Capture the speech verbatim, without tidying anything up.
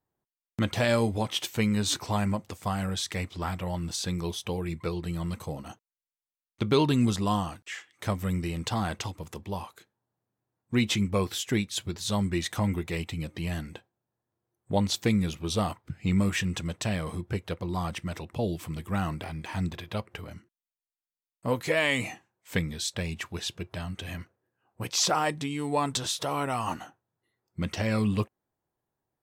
Mateo watched Fingers climb up the fire escape ladder on the single-story building on the corner. The building was large, covering the entire top of the block, reaching both streets with zombies congregating at the end. Once Fingers was up, he motioned to Mateo, who picked up a large metal pole from the ground and handed it up to him. "Okay," Fingers Stage whispered down to him. "Which side do you want to start on?" Mateo looked